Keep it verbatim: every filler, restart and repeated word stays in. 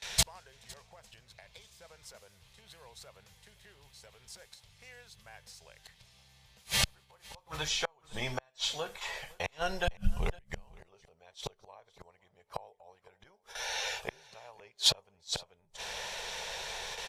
Responding to your questions at eight seven seven, two zero seven, two two seven six. Here's Matt Slick. Everybody, welcome to the show. It's me, Matt Slick, and there we go. You're listening to Matt Slick Live. If you want to give me a call, all you got to do is dial eight seven seven,